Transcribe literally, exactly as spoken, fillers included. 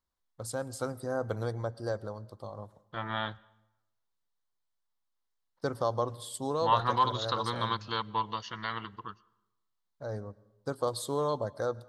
بس احنا بنستخدم فيها برنامج ماتلاب لو انت تعرفه. تمام. ترفع برضو الصورة ما وبعد احنا كده برضو تكتب عليها استخدمنا مثلا. ماتلاب برضو عشان نعمل البروجكت. ايوه، ترفع الصورة وبعد كده